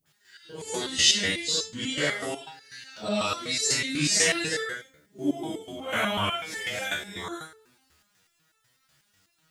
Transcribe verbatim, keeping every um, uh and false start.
all the shit, so be careful. Uh, be safe, be safe. Ooh, I don't want to say that anymore.